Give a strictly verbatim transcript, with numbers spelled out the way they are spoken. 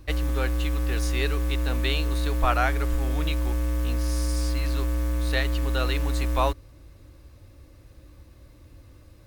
sétimo do artigo terceiro e também o seu parágrafo único, inciso sétimo da Lei Municipal